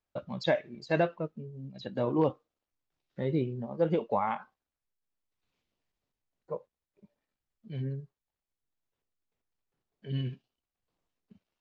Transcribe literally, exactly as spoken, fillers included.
tập nó chạy setup các trận đấu luôn. Đấy thì nó rất hiệu quả. Cậu ừ, ừ,